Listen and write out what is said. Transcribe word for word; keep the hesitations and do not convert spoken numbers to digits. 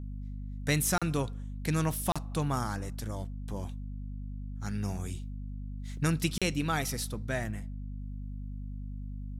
pensando che non ho fatto male troppo a noi. Non ti chiedi mai se sto bene?